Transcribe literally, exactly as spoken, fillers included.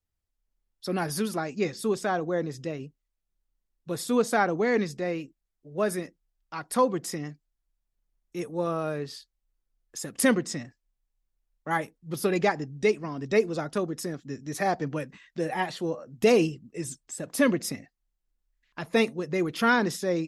So now Zeus like, yeah, Suicide Awareness Day. But Suicide Awareness Day wasn't October tenth. It was September tenth. Right. But so they got the date wrong. The date was October tenth that this happened, but the actual day is September tenth. I think what they were trying to say